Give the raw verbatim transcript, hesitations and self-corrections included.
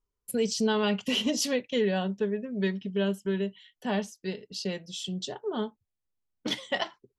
aslında içinden belki de geçmek geliyor, anlatabildim mi? Benimki biraz böyle ters bir şey düşünce ama